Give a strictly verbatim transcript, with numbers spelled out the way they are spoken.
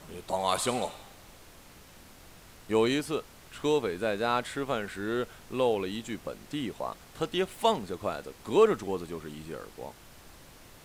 你当阿星了。有一次，车匪在家吃饭时漏了一句本地话，他爹放下筷子，隔着桌子就是一记耳光。